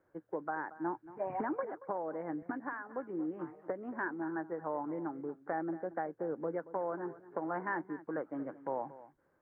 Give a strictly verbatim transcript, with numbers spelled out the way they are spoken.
สิบกว่าบาทเนาะยังบ่อยากพอเด้หั่นมันทางบ่ดีแต่นี่หาเมืองนาเสทองนี่หนองบึกแต่มันก็ไกลเติบบ่อยากพอนะสองร้อยห้าสิบพุ่นแหละจังอยากพอ